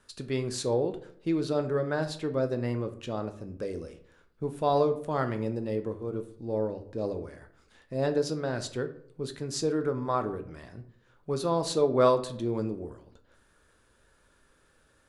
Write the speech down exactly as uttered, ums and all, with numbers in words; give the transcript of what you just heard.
To being sold, he was under a master by the name of Jonathan Bailey, who followed farming in the neighborhood of Laurel, Delaware, and as a master was considered a moderate man, was also well-to-do in the world.